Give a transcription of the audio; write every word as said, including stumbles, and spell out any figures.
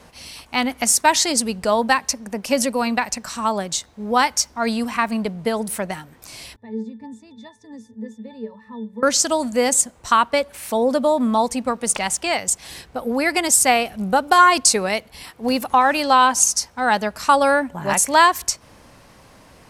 And especially as we go back to, the kids are going back to college, what are you having to build for them? But as you can see just in this, this video, how versatile this Pop-It foldable multi-purpose desk is. But we're gonna say bye-bye to it. We've already lost our other color. Black. What's left?